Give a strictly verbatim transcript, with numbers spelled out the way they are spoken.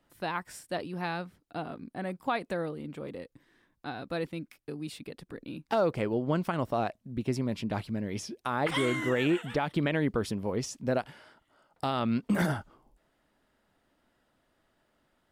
facts that you have. Um, and I quite thoroughly enjoyed it. Uh, but I think we should get to Brittany. Oh, okay. Well, one final thought, because you mentioned documentaries. I do a great documentary person voice that I, um,